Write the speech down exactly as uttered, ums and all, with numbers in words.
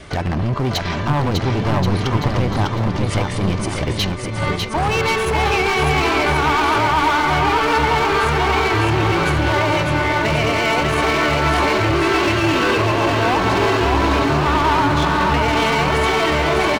Doug Malenković, a ovo je drugi deo muzičkog pokreta umjetnice Ksenije Cisarić. U ime